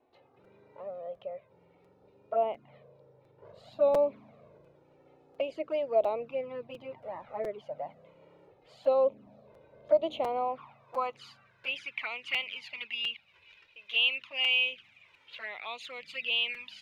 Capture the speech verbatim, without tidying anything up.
I don't really care. But, so, basically what I'm gonna be doing, yeah, I already said that. So, for the channel, what's basic content is gonna be gameplay for all sorts of games.